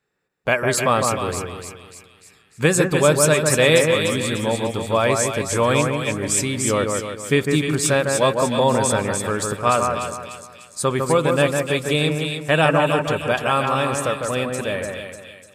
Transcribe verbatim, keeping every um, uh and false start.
Bet responsibly. Visit the website today or use your mobile device to join and receive your fifty percent welcome bonus on your first deposit. So before the next big game, head on over to Bet Online and start playing today.